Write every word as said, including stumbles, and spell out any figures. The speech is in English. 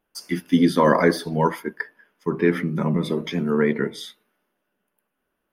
if these are isomorphic for different numbers of generators.